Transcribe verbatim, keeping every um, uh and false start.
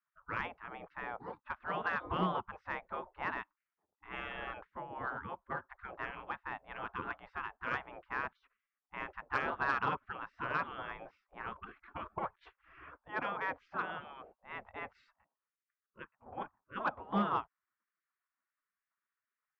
right? I mean, to, to throw that ball up and say, go get it, and for Oak Park to come down with it, you know, like you said, a diving catch, and to dial that up from the sidelines, you know, coach, you know, it's, um, it, it's, what, I would love